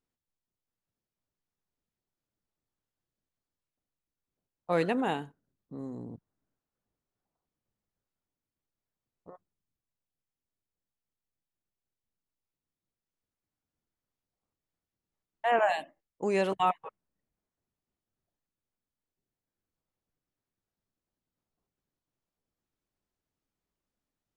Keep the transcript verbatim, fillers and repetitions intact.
Öyle mi? Hmm. Evet. Uyarılar.